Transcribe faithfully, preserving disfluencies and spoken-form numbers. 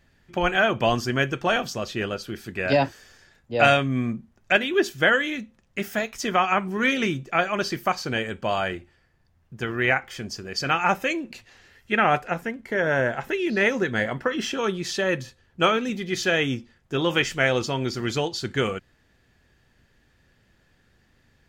Point out, Barnsley made the playoffs last year, lest we forget. Yeah, yeah. Um, and he was very effective. I, I'm really, I honestly fascinated by the reaction to this, and I, I think, you know, I, I think, uh, I think you nailed it, mate. I'm pretty sure you said not only did you say they love Ismaël as long as the results are good.